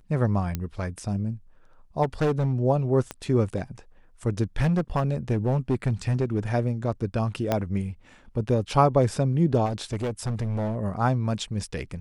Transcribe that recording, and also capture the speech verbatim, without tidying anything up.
"Never mind," replied Simon. "I'll play them one worth two of that, for depend upon it they won't be contented with having got the donkey out of me, but they'll try by some new dodge to get something more, or I'm much mistaken."